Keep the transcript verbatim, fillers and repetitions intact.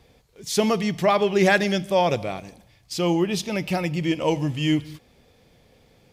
Some of you probably hadn't even thought about it. So we're just going to kind of give you an overview.